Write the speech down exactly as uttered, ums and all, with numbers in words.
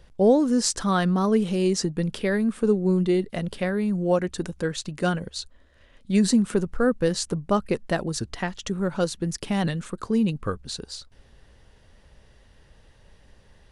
All this time, Molly Hayes had been caring for the wounded and carrying water to the thirsty gunners, using for the purpose the bucket that was attached to her husband's cannon for cleaning purposes.